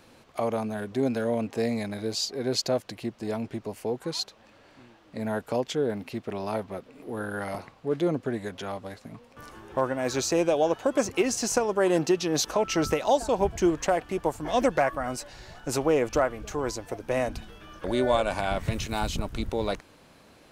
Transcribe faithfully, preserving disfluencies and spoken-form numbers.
out on there doing their own thing, and it is it is tough to keep the young people focused in our culture and keep it alive, but we're uh, we're doing a pretty good job, I think. Organizers say that while the purpose is to celebrate Indigenous cultures, they also hope to attract people from other backgrounds as a way of driving tourism for the band. We want to have international people like